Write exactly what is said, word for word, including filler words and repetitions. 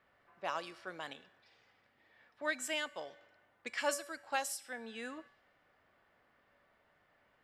value for money. For example, because of requests from you,